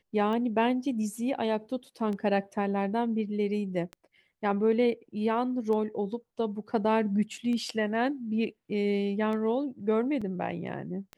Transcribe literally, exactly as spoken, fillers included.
Yani bence diziyi ayakta tutan karakterlerden birileriydi. Yani böyle yan rol olup da bu kadar güçlü işlenen bir e, yan rol görmedim ben yani.